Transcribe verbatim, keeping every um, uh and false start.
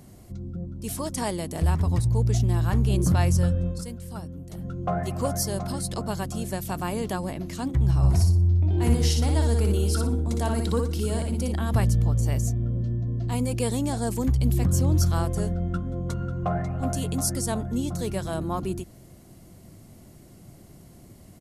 Die Vorteile der laparoskopischen Herangehensweise sind folgende. Die kurze postoperative Verweildauer im Krankenhaus, eine schnellere Genesung und damit Rückkehr in den Arbeitsprozess, eine geringere Wundinfektionsrate und die insgesamt niedrigere Morbidität.